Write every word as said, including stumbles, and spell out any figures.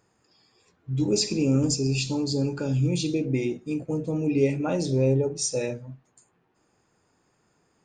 Duas crianças estão usando carrinhos de bebê enquanto uma mulher mais velha observa.